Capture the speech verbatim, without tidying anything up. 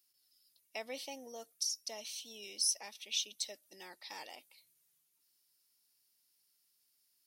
Everything looked diffuse after she took the narcotic.